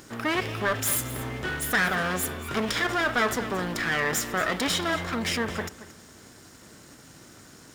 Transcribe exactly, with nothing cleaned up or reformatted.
Grab grips, saddles, and Kevlar belted balloon tires for additional puncture protection.